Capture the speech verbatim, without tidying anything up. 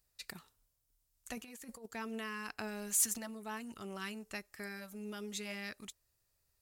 Tak jak se koukám na uh, seznamování online, tak uh, vnímám, že